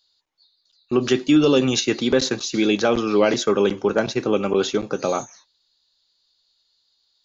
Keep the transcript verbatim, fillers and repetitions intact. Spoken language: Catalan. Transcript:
L'objectiu de la iniciativa és sensibilitzar els usuaris sobre la importància de la navegació en català.